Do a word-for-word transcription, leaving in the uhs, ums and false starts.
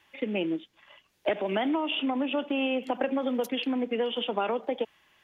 έξι μήνες. Επομένως, νομίζω ότι θα πρέπει να το εντοπίσουμε με τη δέουσα σοβαρότητα και